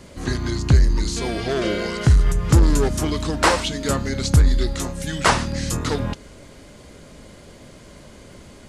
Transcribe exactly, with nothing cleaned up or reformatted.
In this game is so hard. World full of corruption got me in a state of confusion. Co